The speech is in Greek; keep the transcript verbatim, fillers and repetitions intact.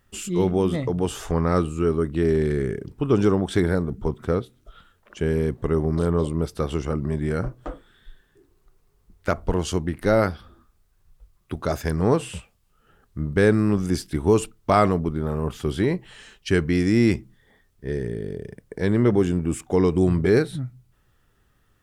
Όπως, ναι. όπως φωνάζω εδώ και που τον καιρό μου ξεκινάει το podcast και προηγουμένως μες στα social media, τα προσωπικά του καθενός μπαίνουν δυστυχώς πάνω από την ανόρθωση και επειδή δεν ε, είμαι από τους κολοτούμπες mm.